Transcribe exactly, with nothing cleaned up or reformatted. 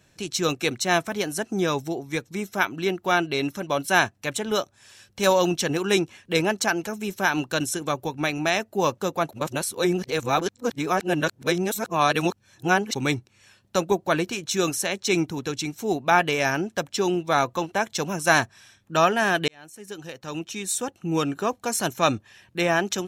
Thị trường kiểm tra phát hiện rất nhiều vụ việc vi phạm liên quan đến phân bón giả, kém chất lượng. Theo ông Trần Hữu Linh, để ngăn chặn các vi phạm cần sự vào cuộc mạnh mẽ của cơ quan của mình. Tổng cục Quản lý Thị trường sẽ trình Thủ tướng Chính phủ ba đề án tập trung vào công tác chống hàng giả. Đó là đề án xây dựng hệ thống truy xuất nguồn gốc các sản phẩm, đề án chống